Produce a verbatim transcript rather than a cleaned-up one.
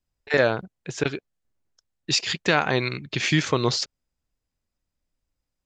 Ja, es, er- ich krieg da ein Gefühl von Nostalgie.